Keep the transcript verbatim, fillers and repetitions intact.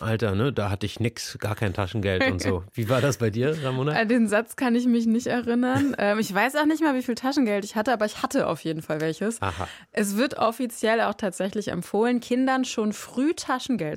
Alter, ne, da hatte ich nix, gar kein Taschengeld und so. Wie war das bei dir, Ramona? An den Satz kann ich mich nicht erinnern. Ähm, ich weiß auch nicht mal, wie viel Taschengeld ich hatte, aber ich hatte auf jeden Fall welches. Aha. Es wird offiziell auch tatsächlich empfohlen, Kindern schon früh Taschengeld